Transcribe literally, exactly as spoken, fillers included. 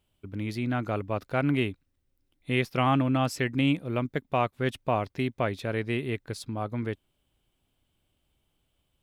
Albanese ਨਾਲ ਗੱਲਬਾਤ ਕਰਨਗੇ। ਇਸ ਦੌਰਾਨ ਉਹਨਾਂ ਸਿਡਨੀ ਓਲੰਪਿਕ ਪਾਰਕ ਵਿੱਚ ਭਾਰਤੀ ਭਾਈਚਾਰੇ ਦੇ ਇੱਕ ਸਮਾਗਮ ਵਿੱਚ